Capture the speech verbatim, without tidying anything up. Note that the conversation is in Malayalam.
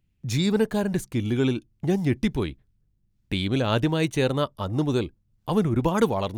ജീവനക്കാരന്റെ സ്കില്ലുകളിൽ ഞാൻ ഞെട്ടിപ്പോയി. ടീമിൽ ആദ്യമായി ചേർന്ന അന്ന് മുതൽ അവൻ ഒരുപാട് വളർന്നു.